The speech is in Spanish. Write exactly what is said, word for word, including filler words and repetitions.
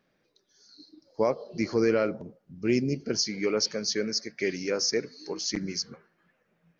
Quake dijo del álbum: "Britney persiguió las canciones que quería hacer por sí misma.